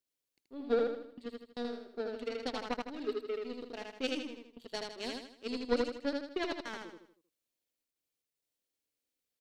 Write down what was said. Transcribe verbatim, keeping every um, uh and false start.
Uhum. Com direção a Cabulho, previsto para seis da manhã, ele foi cancelado.